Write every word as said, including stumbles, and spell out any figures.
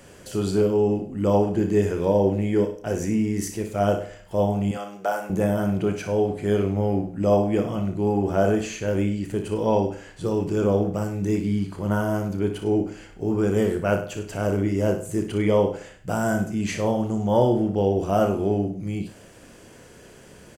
تو ز اولاد دهقانی و عزیز که فرخانیان بنده اند و چاکر مولای آن گوهر شریف تو آزاده را بندگی کنند به تو او به رغبت چو تربیت ز تو یا بند ایشان و ما و با هر قومی